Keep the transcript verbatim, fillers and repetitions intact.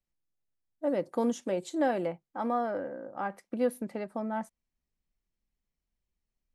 Evet, konuşma için öyle ama, eee, artık biliyorsun telefonlar